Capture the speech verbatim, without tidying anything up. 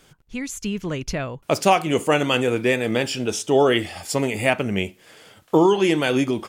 Here's Steve Leto. I was talking to a friend of mine the other day, and I mentioned a story, something that happened to me early in my legal